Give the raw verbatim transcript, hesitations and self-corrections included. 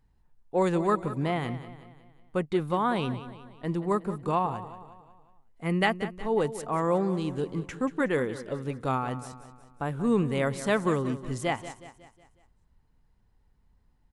or the work of man, but divine and the work of God, and that the poets are only the interpreters of the gods by whom they are severally possessed.